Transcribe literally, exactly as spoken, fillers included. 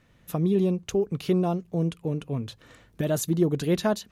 Familien, toten Kindern und, und, und. Wer das Video gedreht hat,